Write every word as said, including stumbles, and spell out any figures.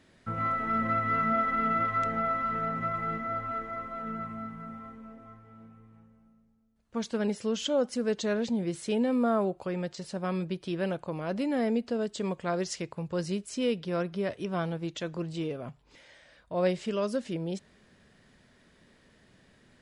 Poštovani slušaoci, u večerašnjim visinama u kojima će sa vama biti Ivana Komadina emitovat ćemo klavirske kompozicije Georgija Ivanovića Gurdjijeva. Ovaj filozof i mis...